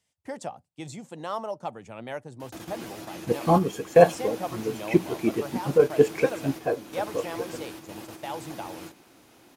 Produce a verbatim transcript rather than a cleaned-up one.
Pure Talk gives you phenomenal coverage on America's most dependable private network. The arm was successful and was duplicated in other districts and towns. The average family saves almost one thousand dollars